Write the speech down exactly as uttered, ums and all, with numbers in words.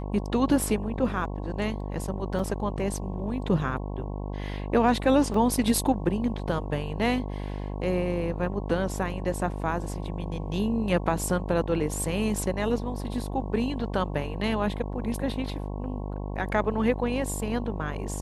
E tudo assim muito rápido, né? Essa mudança acontece muito rápido. Eu acho que elas vão se descobrindo também, né? É, vai mudando, saindo dessa fase assim, de menininha, passando pela adolescência, né? Elas vão se descobrindo também, né? Eu acho que é por isso que a gente não- acaba não reconhecendo mais.